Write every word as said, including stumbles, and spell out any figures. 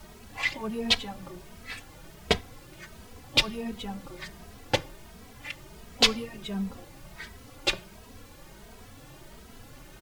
Audio Jungle. Audio Jungle. Audio Jungle.